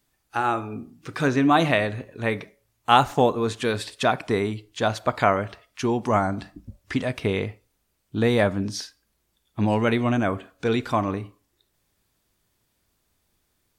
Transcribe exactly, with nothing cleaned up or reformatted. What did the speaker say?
Um, because in my head, like, I thought there was just Jack Dee, Jasper Carrott, Joe Brand, Peter Kay, Lee Evans. I'm already running out. Billy Connolly.